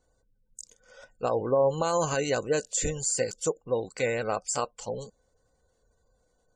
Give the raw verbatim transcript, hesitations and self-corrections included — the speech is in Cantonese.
流浪貓喺又一村石竹路嘅垃圾桶